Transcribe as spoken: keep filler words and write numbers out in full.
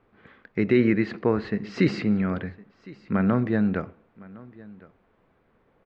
Ed egli rispose: Sì, Signore, ma non vi andò.